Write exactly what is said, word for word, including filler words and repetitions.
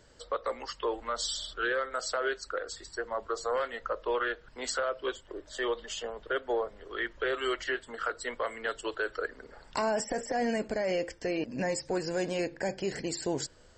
потому что у нас реально советская система образования, которая не соответствует сегодняшнему требованию. И в первую очередь мы хотим поменять вот это именно. А социальные проекты на использование каких ресурсов?